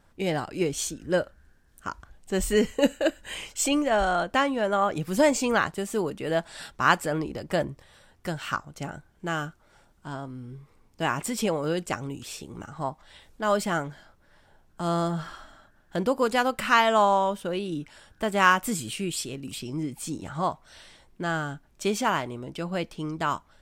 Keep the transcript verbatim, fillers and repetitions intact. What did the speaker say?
越老越喜乐。好，这是新的单元哦，也不算新啦，就是我觉得把它整理得更更好这样。那嗯，对啊，之前我就讲旅行嘛齁，那我想呃很多国家都开咯，所以大家自己去写旅行日记，然后那接下来你们就会听到